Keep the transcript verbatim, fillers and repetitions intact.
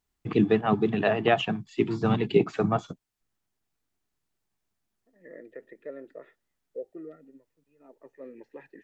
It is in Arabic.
مشاكل بينها وبين الأهلي عشان تسيب الزمالك يكسب مثلا. انت بتتكلم صح، هو كل واحد المفروض يلعب اصلا لمصلحه